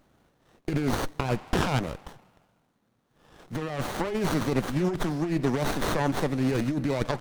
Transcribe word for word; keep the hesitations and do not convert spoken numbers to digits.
It is iconic. There are phrases that if you were to read the rest of Psalm seventy-eight, you would be like,